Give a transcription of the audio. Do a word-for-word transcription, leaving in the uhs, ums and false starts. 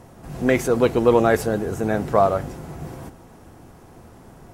makes it look a little nicer as an end product.